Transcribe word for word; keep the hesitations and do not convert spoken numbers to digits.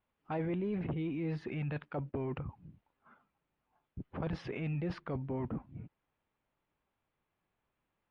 I believe he is in that cupboard. What's in this cupboard?